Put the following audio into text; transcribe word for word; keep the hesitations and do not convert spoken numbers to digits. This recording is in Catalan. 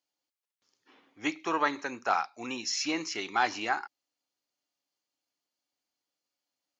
Víctor va intentar unir ciència i màgia.